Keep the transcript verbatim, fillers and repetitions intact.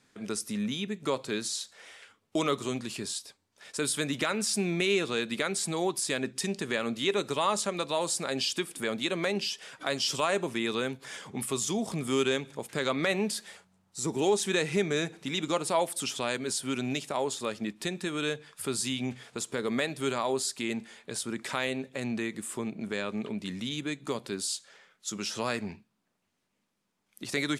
dass die Liebe Gottes unergründlich ist. Selbst wenn die ganzen Meere, die ganzen Ozeane Tinte wären und jeder Grashalm da draußen ein Stift wäre und jeder Mensch ein Schreiber wäre und versuchen würde, auf Pergament, so groß wie der Himmel, die Liebe Gottes aufzuschreiben, es würde nicht ausreichen. Die Tinte würde versiegen, das Pergament würde ausgehen, es würde kein Ende gefunden werden, um die Liebe Gottes zu beschreiben. Ich denke, durch